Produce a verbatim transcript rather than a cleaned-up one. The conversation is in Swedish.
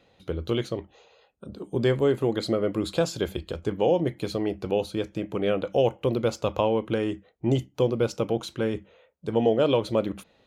spelet. Och, liksom, och det var ju en fråga som även Bruce Cassidy fick. Att det var mycket som inte var så jätteimponerande. artonde bästa powerplay, nittonde bästa boxplay. Det var många lag som hade gjort